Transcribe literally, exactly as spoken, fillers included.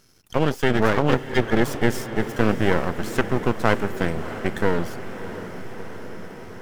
I want to say that, right. I want to say that it's, it's, it's going to be a, a reciprocal type of thing, because